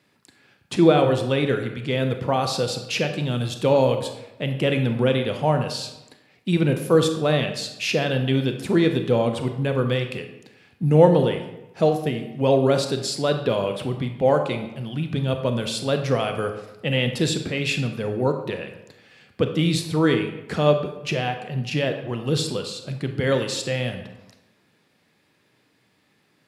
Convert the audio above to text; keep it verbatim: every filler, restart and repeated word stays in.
Two hours later, he began the process of checking on his dogs and getting them ready to harness. Even at first glance, Shannon knew that three of the dogs would never make it. Normally, healthy, well-rested sled dogs would be barking and leaping up on their sled driver in anticipation of their workday. But these three, Cub, Jack, and Jet, were listless and could barely stand.